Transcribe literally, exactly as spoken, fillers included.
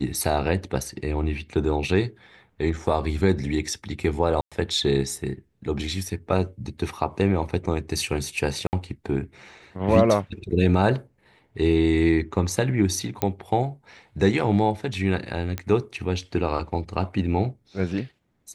il s'arrête parce et on évite le danger. Et une fois arrivé, de lui expliquer, voilà, en fait, c'est, c'est, l'objectif, c'est pas de te frapper, mais en fait, on était sur une situation qui peut vite Voilà. tourner mal. Et comme ça, lui aussi, il comprend. D'ailleurs, moi, en fait, j'ai une anecdote, tu vois, je te la raconte rapidement. Vas-y.